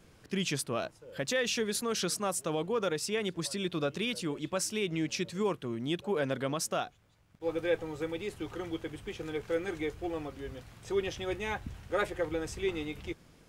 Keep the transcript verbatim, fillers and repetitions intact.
электричества. Хотя еще весной две тысячи шестнадцатого года россияне пустили туда третью и последнюю, четвертую нитку энергомоста. Благодаря этому взаимодействию Крым будет обеспечен электроэнергией в полном объеме. С сегодняшнего дня графиков для населения никаких.